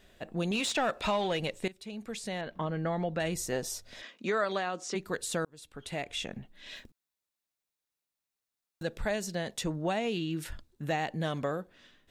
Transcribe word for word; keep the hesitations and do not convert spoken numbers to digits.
When you start polling at fifteen percent on a normal basis, you're allowed Secret Service protection. The president to waive that number